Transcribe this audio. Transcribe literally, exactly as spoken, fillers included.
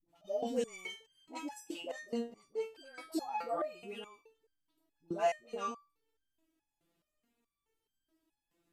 Only I just can't do the character so I agree, you know. Like, you know.